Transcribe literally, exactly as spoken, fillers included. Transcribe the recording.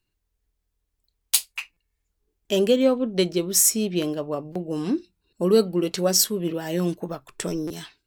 Engeri obudde gye busiibye nga bwa bbugumu, olw'eggulo tewasuubirwayo nkuba kutonnya.